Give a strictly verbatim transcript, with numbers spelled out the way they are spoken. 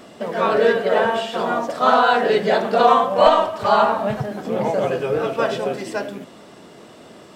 Quand le diable chantera, le diable t'emportera. Ouais, ça, ça, ça, ça, ça, on va pas chanter ça tout.